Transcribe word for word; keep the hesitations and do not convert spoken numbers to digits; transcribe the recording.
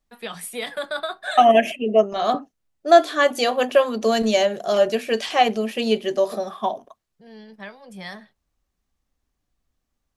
表现。哦，是的呢。那他结婚这么多年，呃，就是态度是一直都很好吗？嗯，反正目前